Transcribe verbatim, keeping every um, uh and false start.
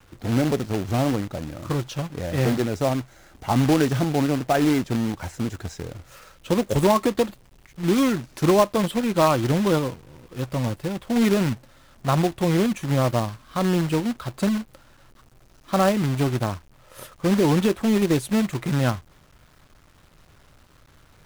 동맹보다 더 우선하는 거니까요. 그렇죠. 예, 예. 그런 점에서 한 반보 내지 한 번은 좀 빨리 좀 갔으면 좋겠어요. 저도 고등학교 때 늘 들어왔던 소리가 이런 거였던 것 같아요. 통일은, 남북 통일은 중요하다. 한민족은 같은 하나의 민족이다. 그런데 언제 통일이 됐으면 좋겠냐.